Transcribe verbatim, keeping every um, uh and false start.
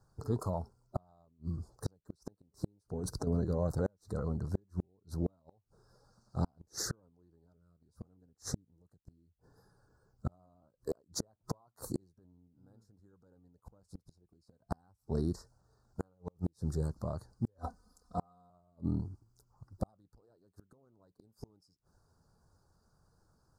Good call. Um, because I was thinking team sports, but then when I go Arthur Ashe, you got to go individual as well. Uh, I'm sure I'm leaving out an obvious one. I'm going to cheat and look at the uh, Jack Buck has been mentioned here, but I mean the question specifically said athlete. And I love me some Jack Buck. Yeah. Um, Bobby, like you're going like influences.